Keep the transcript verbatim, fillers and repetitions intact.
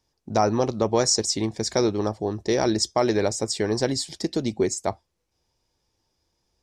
Dalmor, dopo essersi rinfrescato ad una fonte alle spalle della stazione, salì sul tetto di questa.